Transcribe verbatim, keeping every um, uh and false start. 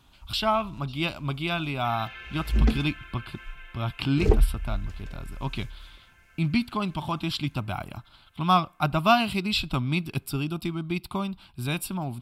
עכשיו מגיע, מגיע לי ה... להיות פקריט, פק, פרקליט השטן בקטע הזה. אוקיי. עם ביטקוין פחות יש לי את הבעיה. כלומר, הדבר היחידי שתמיד הצריד אותי בביטקוין, זה עצם העובדה